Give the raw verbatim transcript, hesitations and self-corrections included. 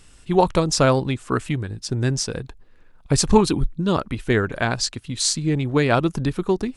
He walked on silently for a few minutes and then said, "I suppose it would not be fair to ask if you see any way out of the difficulty?"